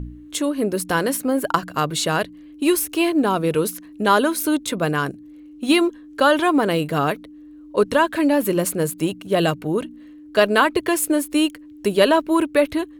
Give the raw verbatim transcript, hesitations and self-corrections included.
چھُ ہندوستانس منٛز اکھ آبشار یُس کینٛہہ ناوِ روٚس نالَو سۭتۍ چھُ بنان یِم کلرامنیی گھاٹ، اتراکھنڈا ضلعس نزدیٖک یلاپور، کرناٹکس نزدیٖک تہٕ یلاپور پٮ۪ٹھٕ۔